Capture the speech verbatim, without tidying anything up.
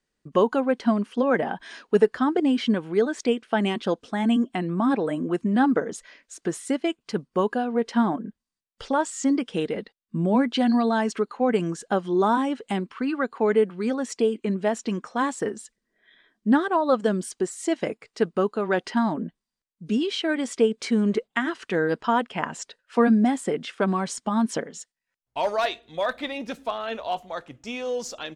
Boca Raton, Florida, with a combination of real estate financial planning and modeling with numbers specific to Boca Raton, plus syndicated, more generalized recordings of live and pre-recorded real estate investing classes, not all of them specific to Boca Raton. Be sure to stay tuned after the podcast for a message from our sponsors. All right, marketing to find off-market deals. I'm